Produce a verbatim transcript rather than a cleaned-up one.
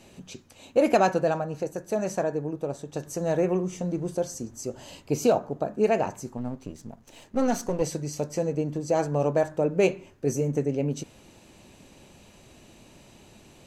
Il ricavato della manifestazione sarà devoluto all'associazione Revolution di Busto Arsizio, che si occupa di ragazzi con autismo. Non nasconde soddisfazione ed entusiasmo Roberto Albè, presidente degli Amici